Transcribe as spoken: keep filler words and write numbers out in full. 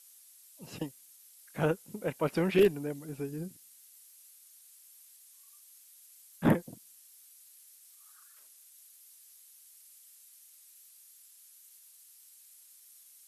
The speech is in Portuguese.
Assim, o cara é, pode ser um gênio, né? Mas aí.